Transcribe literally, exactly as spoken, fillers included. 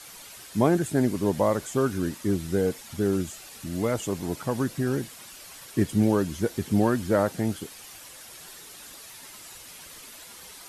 My understanding with robotic surgery is that there's less of a recovery period. It's more exa- it's more exacting.